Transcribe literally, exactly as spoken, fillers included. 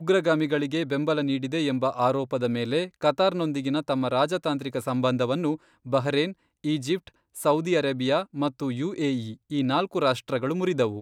ಉಗ್ರಗಾಮಿಗಳಿಗೆ ಬೆಂಬಲ ನೀಡಿದೆ ಎಂಬ ಆರೋಪದ ಮೇಲೆ ಕತಾರ್ನೊಂದಿಗಿನ ತಮ್ಮ ರಾಜತಾಂತ್ರಿಕ ಸಂಬಂಧವನ್ನು ಬಹ್ರೇನ್, ಈಜಿಪ್ಟ್, ಸೌದಿ ಅರೇಬಿಯಾ ಮತ್ತು ಯುಎಇ ಈ ನಾಲ್ಕು ರಾಷ್ಟ್ರಗಳು ಮುರಿದವು.